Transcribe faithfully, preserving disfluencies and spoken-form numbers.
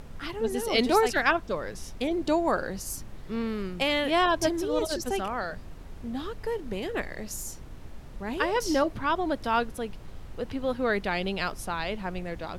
I don't was know. Was this indoors like, or outdoors? Indoors. Mm. And yeah, that's to me, a little bit bizarre. Like, not good manners, right? I have no problem with dogs, like with people who are dining outside, having their dog